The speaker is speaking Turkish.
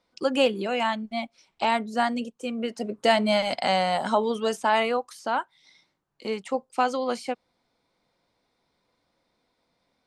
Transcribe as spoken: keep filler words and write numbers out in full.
geliyor. Yani eğer düzenli gittiğim bir tabii ki de hani e, havuz vesaire yoksa e, çok fazla ulaşabilirim.